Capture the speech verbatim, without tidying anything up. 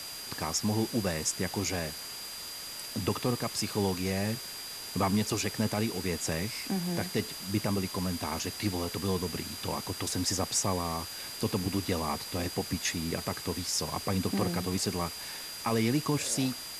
odkaz mohl uvést, jakože doktorka psychologie vám něco řekne tady o věcech, mm-hmm. tak teď by tam byly komentáře, ty vole, to bylo dobrý, to jako to jsem si zapsala, toto budu dělat, to je popičí a tak to víš co. A paní doktorka mm. to vysvětla. Ale jelikož si